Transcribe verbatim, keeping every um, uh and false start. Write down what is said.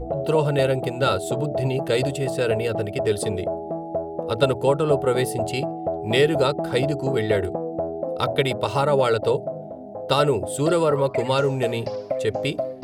ద్రోహ నేరం కింద సుబుద్ధిని ఖైదు చేశారని అతనికి తెలిసింది. అతను కోటలో ప్రవేశించి నేరుగా ఖైదుకు వెళ్ళాడు. అక్కడి పహారావాళ్లతో తాను శూరవర్మ కుమారుణ్ణని చెప్పి